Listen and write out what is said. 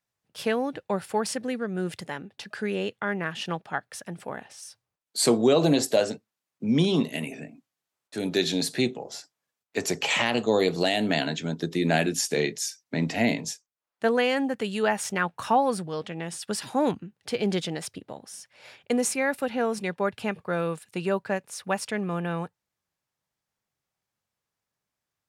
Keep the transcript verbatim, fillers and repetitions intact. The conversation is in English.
killed or forcibly removed them to create our national parks and forests. So wilderness doesn't mean anything to indigenous peoples. It's a category of land management that the United States maintains. The land that the U S now calls wilderness was home to indigenous peoples. In the Sierra foothills near Board Camp Grove, the Yokuts, Western Mono,